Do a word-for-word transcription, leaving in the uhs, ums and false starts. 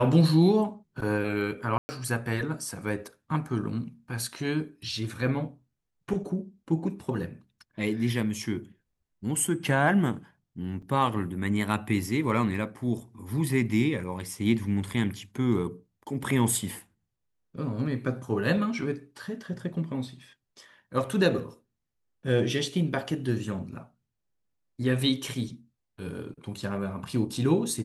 Alors bonjour, euh, alors je vous appelle, ça va être un peu long parce que j'ai vraiment beaucoup, beaucoup de problèmes. Allez, déjà, monsieur, on se calme, on parle de manière apaisée. Voilà, on est là pour vous aider. Alors, essayez de vous montrer un petit peu euh, compréhensif. Non, non, mais pas de problème, hein, je vais être très, très, très compréhensif. Alors tout d'abord, euh, j'ai acheté une barquette de viande là. Il y avait écrit, euh, donc il y avait un prix au kilo, c'est